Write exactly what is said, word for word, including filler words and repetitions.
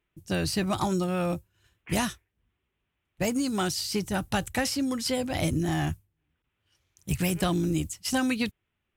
Ze hebben andere, ja, weet niet, maar ze zitten een apart kastje moeten ze hebben. En uh, ik weet het allemaal niet. Dus nou moet je